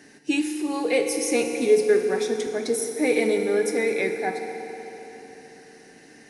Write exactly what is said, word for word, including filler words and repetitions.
He flew it to Saint Petersburg, Russia to participate in a military aircraft